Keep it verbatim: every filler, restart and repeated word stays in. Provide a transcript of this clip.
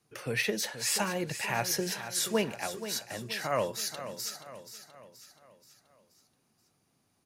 pushes, side passes, swing outs, and Charlestons.